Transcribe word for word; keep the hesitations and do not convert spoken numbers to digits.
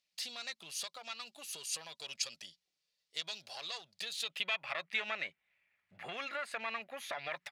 ପ୍ରାର୍ଥୀମାନେ କୃଷକମାନଙ୍କୁ ଶୋଷଣ କରୁଛନ୍ତି ଏବଂ ଭଲ ଉଦ୍ଦେଶ୍ୟ ଥିବା ଭାରତୀୟମାନେ ଭୁଲରେ ସେମାନଙ୍କୁ ସମର୍ଥନ